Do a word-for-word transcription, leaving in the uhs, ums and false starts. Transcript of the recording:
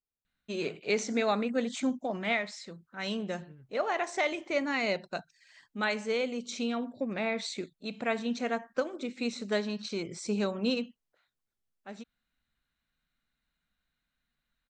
E esse meu amigo, ele tinha um comércio ainda. Hum. Eu era C L T na época, mas ele tinha um comércio e para a gente era tão difícil da gente se reunir. A gente